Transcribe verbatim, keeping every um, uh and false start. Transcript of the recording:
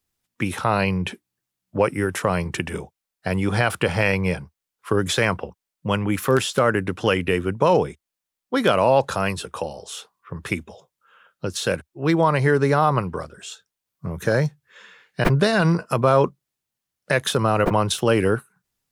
behind what you're trying to do, and you have to hang in. For example, when we first started to play David Bowie, we got all kinds of calls from people that said, we want to hear the Allman Brothers, okay? And then about X amount of months later,